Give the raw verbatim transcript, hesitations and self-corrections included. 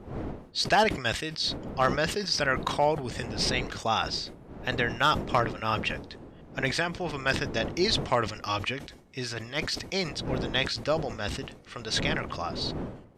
Static methods are methods that are called within the same class, and they're not part of an object. An example of a method that is part of an object is the nextInt or the nextDouble method from the scanner class.